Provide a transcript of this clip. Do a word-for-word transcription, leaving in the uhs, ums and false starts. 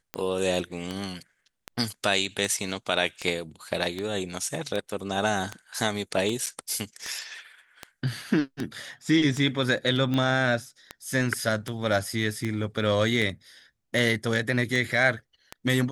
o de algún país vecino para que buscara ayuda y no sé, retornar a, a mi país. Sí, sí, pues es lo más sensato, por así decirlo. Pero oye, eh, te voy a tener que dejar. Me dio un